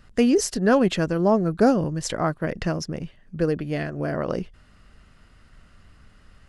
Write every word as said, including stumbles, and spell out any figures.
"They used to know each other long ago, Mister Arkwright tells me," Billy began warily.